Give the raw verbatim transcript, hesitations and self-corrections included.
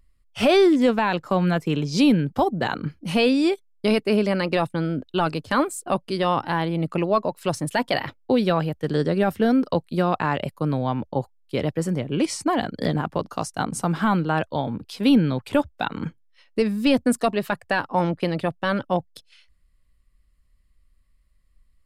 Hej och välkomna till Gynpodden. Hej, jag heter Helena Graflund Lagerkrans och jag är gynekolog och förlossningsläkare. Och jag heter Lydia Graflund och jag är ekonom och representerar lyssnaren i den här podcasten som handlar om kvinnokroppen. Det är vetenskaplig fakta om kvinnokroppen och